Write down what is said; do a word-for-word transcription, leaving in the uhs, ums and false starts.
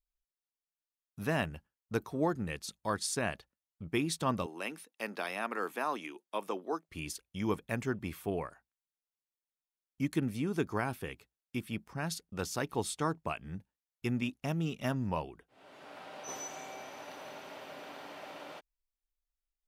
Then, the coordinates are set based on the length and diameter value of the workpiece you have entered before. You can view the graphic if you press the Cycle Start button in the M E M mode.